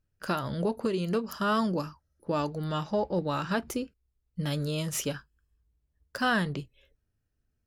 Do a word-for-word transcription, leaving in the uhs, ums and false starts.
kangwa okurinda obuhangwa kwagumaho obwa hati na nyensya kandi